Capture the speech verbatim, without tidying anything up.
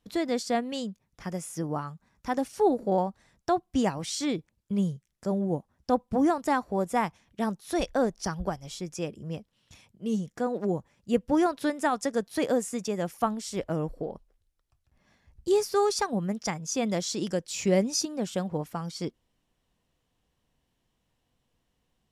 罪的生命，他的死亡，他的复活，都表示你跟我都不用再活在让罪恶掌管的世界里面，你跟我也不用遵照这个罪恶世界的方式而活。耶稣向我们展现的是一个全新的生活方式。